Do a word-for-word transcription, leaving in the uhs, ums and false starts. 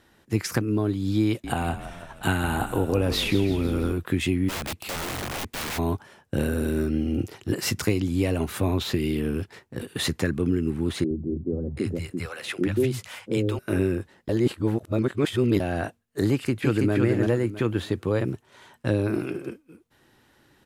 extrêmement lié à, à, aux relations euh, que j'ai eues avec mes parents. Euh, c'est très lié à l'enfance et euh, cet album, le nouveau, c'est des, des, des, des relations père-fils. Et donc, euh, l'écriture de ma mère, la lecture de ses poèmes, euh,